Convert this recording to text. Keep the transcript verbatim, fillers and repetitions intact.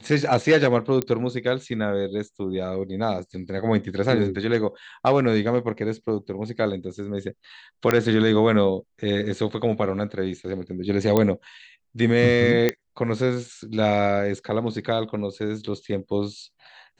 se hacía llamar productor musical sin haber estudiado ni nada, tenía como veintitrés años, Sí. entonces yo le digo, ah, bueno, dígame por qué eres productor musical, entonces me dice, por eso yo le digo, bueno, eh, eso fue como para una entrevista, ¿sí me entiendes? Yo le decía, bueno, Ujú. dime, ¿conoces la escala musical? ¿Conoces los tiempos?